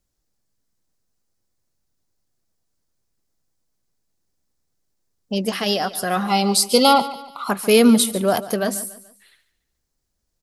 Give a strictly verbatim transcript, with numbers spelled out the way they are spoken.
هي دي حقيقة بصراحة، هي مشكلة حرفيا مش في الوقت بس.